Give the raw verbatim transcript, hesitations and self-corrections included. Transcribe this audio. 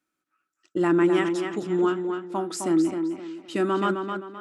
la manière qui, pour moi, fonctionnait. Puis à un moment